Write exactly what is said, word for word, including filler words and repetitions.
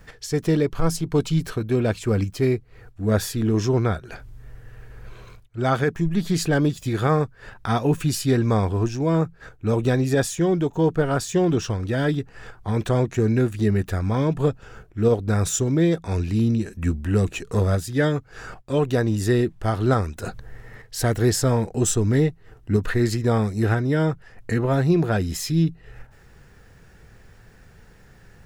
C'étaient les principaux titres de l'actualité. Voici le journal. La République islamique d'Iran a officiellement rejoint l'Organisation de coopération de Shanghai en tant que neuvième État membre lors d'un sommet en ligne du bloc eurasien organisé par l'Inde. S'adressant au sommet, le président iranien Ebrahim Raïssi